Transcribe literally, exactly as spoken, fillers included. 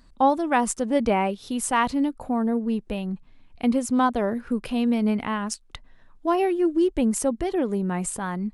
All the rest of the day he sat in a corner weeping, and his mother, who came in and asked, "Why are you weeping so bitterly, my son?"